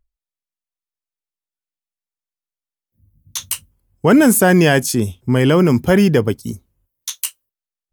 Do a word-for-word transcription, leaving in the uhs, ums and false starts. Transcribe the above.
Wannan saniya ce mai launin fari da baƙi.